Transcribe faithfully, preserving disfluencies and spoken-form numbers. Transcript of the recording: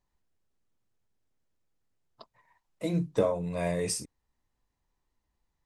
Então, né, esse